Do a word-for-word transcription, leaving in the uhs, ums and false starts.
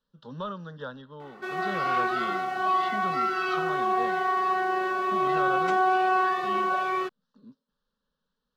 돈만 없는 게 아니고 굉장히 여러 가지 힘든 상황인데 우리나라는